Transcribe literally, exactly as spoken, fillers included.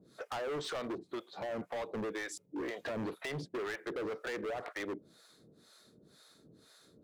I also understood how important it is in terms of team spirit, because I played rugby with